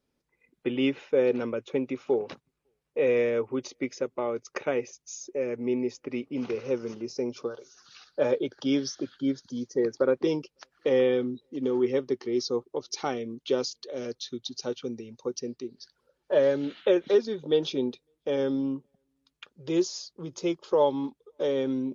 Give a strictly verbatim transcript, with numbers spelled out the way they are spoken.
belief uh, number twenty-four, uh, which speaks about Christ's uh, ministry in the heavenly sanctuary. Uh, it gives it gives details, but I think um, you know we have the grace of, of time just uh, to to touch on the important things. Um, as, as we've mentioned, um, this we take from um,